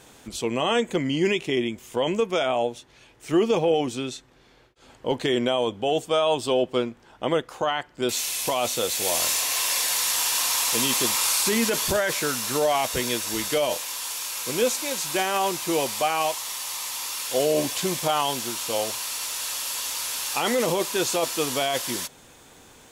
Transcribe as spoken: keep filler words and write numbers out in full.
And so now I'm communicating from the valves through the hoses. Okay, now with both valves open, I'm going to crack this process line. And you can see the pressure dropping as we go. When this gets down to about, oh, two pounds or so, I'm going to hook this up to the vacuum.